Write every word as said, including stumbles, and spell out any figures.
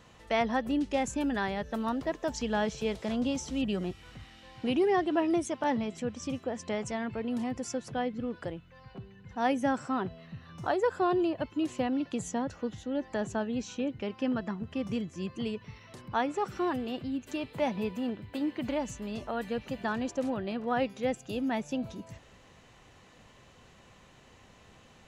पहला दिन कैसे मनाया, तमाम तर तफसीलात शेयर करेंगे इस वीडियो में। वीडियो में आगे बढ़ने से पहले छोटी सी रिक्वेस्ट है, चैनल पर न्यू है तो सब्सक्राइब ज़रूर करें। आयज़ा खान आयज़ा खान ने अपनी फैमिली के साथ खूबसूरत तस्वीर शेयर करके मदाहों के दिल जीत लिए। आयज़ा खान ने ईद के पहले दिन पिंक ड्रेस में और जबकि दानिश तैमूर ने वाइट ड्रेस की मैचिंग की।